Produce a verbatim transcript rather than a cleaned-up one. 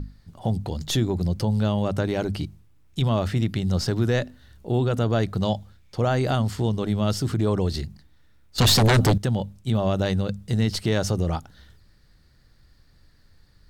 香港、中国の東岸を渡り歩き、今はフィリピンのセブで大型バイクのトライアンフを乗り回す不良老人。そして何といっても今話題の エヌエイチケー 朝ドラ